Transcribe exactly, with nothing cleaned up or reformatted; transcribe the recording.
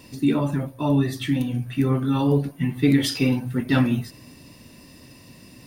is the author of Always Dream, Pure Gold, and Figure Skating for Dummies.